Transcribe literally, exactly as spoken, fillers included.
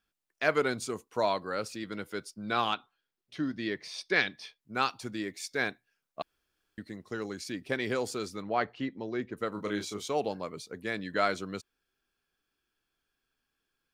evidence of progress, even if it's not to the extent, not to the extent uh, you can clearly see. Kenny Hill says, then why keep Malik if everybody is so sold on Levis? Again, you guys are missing.